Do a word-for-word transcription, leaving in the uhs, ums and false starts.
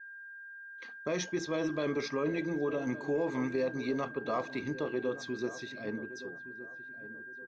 Beispielsweise beim Beschleunigen oder in Kurven werden je nach Bedarf die Hinterräder zusätzlich einbezogen.